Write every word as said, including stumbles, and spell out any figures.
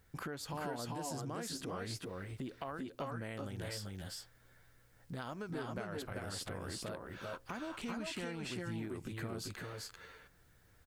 Chris Hall, Chris and Hall, this is my, this story, is my story, The Art, the art of, manliness. of Manliness. Now, I'm a bit now, embarrassed, by, embarrassed by this story, story but, but I'm okay I'm with sharing, okay with sharing you with because, because